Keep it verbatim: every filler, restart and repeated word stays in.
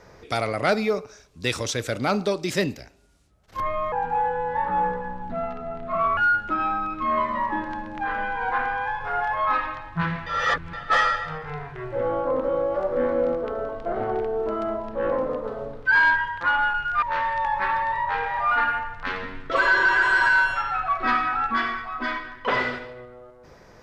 Para la radio, de José Fernando Dicenta.